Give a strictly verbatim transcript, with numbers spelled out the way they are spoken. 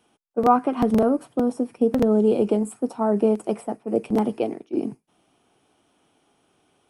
The rocket has no explosive capability against the target except for the kinetic energy.